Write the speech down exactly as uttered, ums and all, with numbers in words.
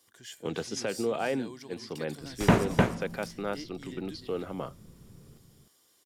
Und das ist halt nur ein Instrument. Das ist wie wenn du 'n Werkzeugkasten hast und du benutzt nur 'n Hammer.